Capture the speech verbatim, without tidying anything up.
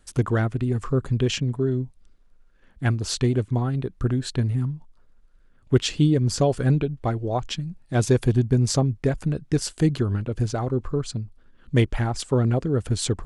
as the gravity of her condition grew, and the state of mind it produced in him, which he himself ended by watching, as if it had been some definite disfigurement of his outer person, may pass for another of his surprises.